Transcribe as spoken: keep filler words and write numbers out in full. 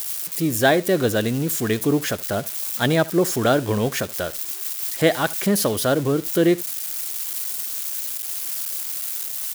तीं जायत्या गजालींनी फुडें करूंक शकतात आनी आपलो फुडार घडोवंक शकतात. हे आख्खें संवसारभर तरेक